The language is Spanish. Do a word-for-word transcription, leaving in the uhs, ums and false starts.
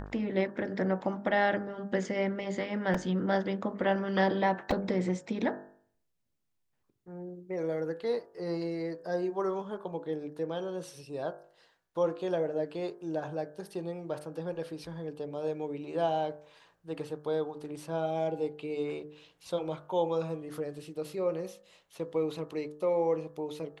factible de pronto no comprarme un P C de mesa y demás y más bien comprarme una laptop de ese estilo? Mm, Mira, la verdad que eh, ahí volvemos a como que el tema de la necesidad, porque la verdad que las lácteas tienen bastantes beneficios en el tema de movilidad, de que se pueden utilizar, de que son más cómodas en diferentes situaciones, se puede usar proyector, se puede usar